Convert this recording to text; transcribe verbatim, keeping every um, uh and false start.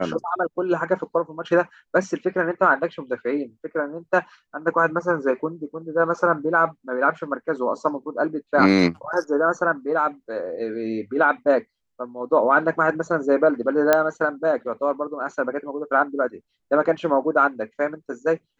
برشلونه عمل كل حاجه في الكوره في الماتش ده، بس الفكره ان انت ما عندكش مدافعين. الفكره ان انت عندك واحد مثلا زي كوندي كوندي ده مثلا بيلعب ما بيلعبش في مركزه، هو اصلا المفروض قلب دفاع. امم واحد زي ده مثلا بيلعب آه، بيلعب باك. فالموضوع، وعندك واحد مثلا زي بلدي بلدي ده مثلا باك، يعتبر برضه من احسن الباكات الموجوده في العالم دلوقتي، ده ما كانش موجود عندك. فاهم انت ازاي؟